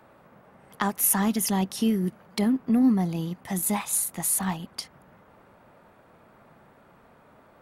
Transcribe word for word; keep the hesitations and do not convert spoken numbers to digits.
Outsiders like you don't normally possess the sight.